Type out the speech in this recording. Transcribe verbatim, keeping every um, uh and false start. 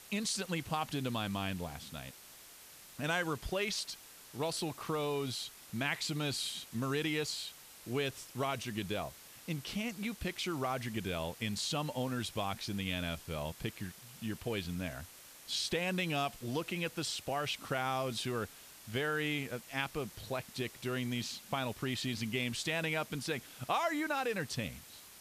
instantly popped into my mind last night. And I replaced Russell Crowe's Maximus Meridius with Roger Goodell. And can't you picture Roger Goodell in some owner's box in the N F L, pick your, your poison there, standing up, looking at the sparse crowds who are very uh, apoplectic during these final preseason games, standing up and saying, "Are you not entertained?